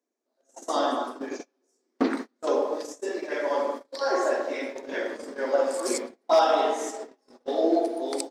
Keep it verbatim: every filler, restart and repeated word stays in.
assigned position. So it's sitting there going, why is that cable there? Is there less free? Uh, it's old, old.